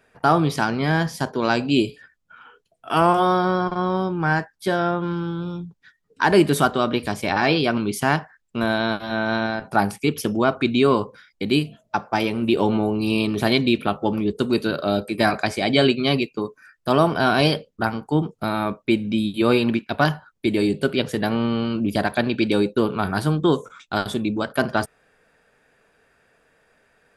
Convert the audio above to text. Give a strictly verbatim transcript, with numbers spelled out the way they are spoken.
Atau misalnya satu lagi, eh macam ada gitu suatu aplikasi A I yang bisa nge-transkrip sebuah video. Jadi apa yang diomongin, misalnya di platform YouTube gitu, eh, kita kasih aja linknya gitu. Tolong eh, A I rangkum eh, video yang di, apa video YouTube yang sedang bicarakan di video itu. Nah, langsung tuh langsung dibuatkan